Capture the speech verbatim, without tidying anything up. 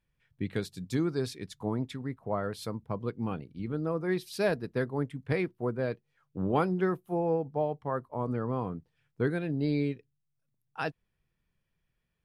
Because to do this, it's going to require some public money, even though they've said that they're going to pay for that wonderful ballpark on their own. They're going to need a